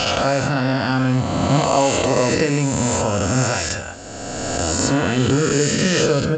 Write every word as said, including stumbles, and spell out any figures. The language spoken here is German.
auf der linken Seite. So ein dunkles T-Shirt mit